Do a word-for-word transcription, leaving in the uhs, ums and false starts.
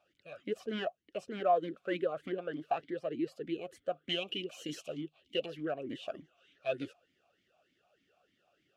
It's not, it's not all the regular freedom manufacturers that it used to be. It's the banking system that is running the show. And